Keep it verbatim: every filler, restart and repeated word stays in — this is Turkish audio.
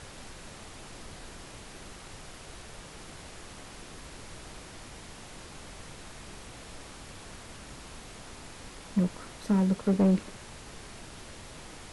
Yok, sağlıklı değil.